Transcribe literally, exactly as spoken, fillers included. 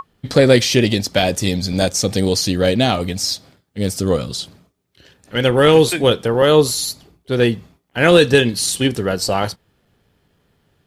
you play like shit against bad teams, and that's something we'll see right now against against the Royals. I mean, the Royals, what, the Royals, do they, I know they didn't sweep the Red Sox.